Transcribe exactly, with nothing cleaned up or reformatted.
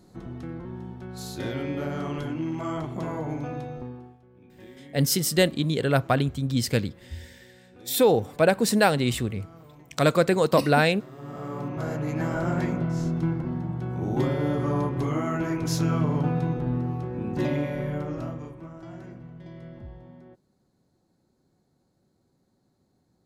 And incident ini adalah paling tinggi sekali. So, pada aku senang je isu ni. Kalau kau tengok top line,